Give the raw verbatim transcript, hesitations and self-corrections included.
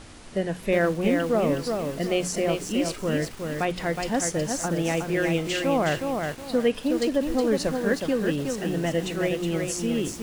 Then a fair wind rose, and they sailed eastward by Tartessus on the Iberian shore, till they came to the Pillars of Hercules and the Mediterranean Sea.